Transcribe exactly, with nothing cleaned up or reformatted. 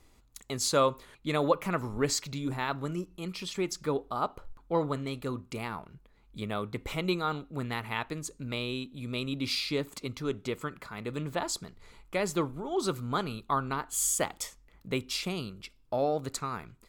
And so, you know, what kind of risk do you have when the interest rates go up or when they go down? You know, depending on when that happens, may you may need to shift into a different kind of investment. Guys, the rules of money are not set. They change all the time.